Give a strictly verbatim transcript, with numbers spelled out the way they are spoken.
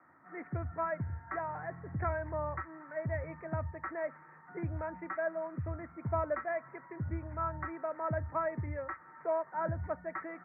Nicht befreit, ja, es ist Keimer, mm, ey, der ekelhafte Knecht. Ziegenmann schiebt Welle und schon ist die Qualle weg. Gib dem Ziegenmann lieber mal ein Freibier. Doch alles, was er kriegt,